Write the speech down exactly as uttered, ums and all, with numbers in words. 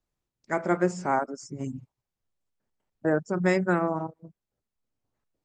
atravessado, assim. Eu também não.